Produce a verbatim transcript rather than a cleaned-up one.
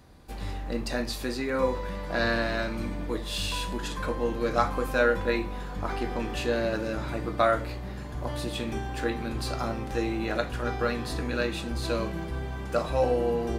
intense physio, um, which which is coupled with aquatherapy, acupuncture, the hyperbaric oxygen treatments and the electronic brain stimulation. So the whole